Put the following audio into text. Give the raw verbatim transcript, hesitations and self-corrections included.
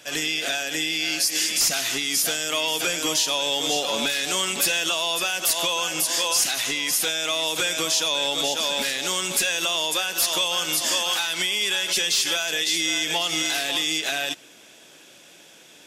علی علی صحیفه را بگشا مؤمنون تلاوت کن، صحیفه را بگشا مؤمنون تلاوت کن. امیر کشور ایمان علی علی